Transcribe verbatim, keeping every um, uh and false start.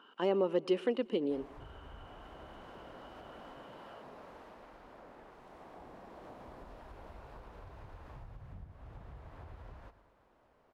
I am of a different opinion.